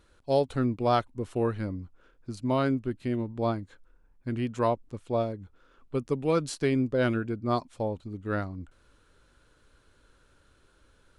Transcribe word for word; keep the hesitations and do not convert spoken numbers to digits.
All turned black before him. His mind became a blank, and he dropped the flag. But the blood-stained banner did not fall to the ground.